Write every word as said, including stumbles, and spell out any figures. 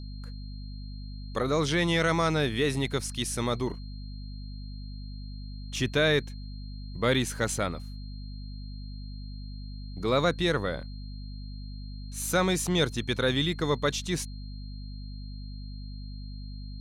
Продолжение романа «Вязниковский самодур». Читает Борис Хасанов. Глава первая. С самой смерти Петра Великого почти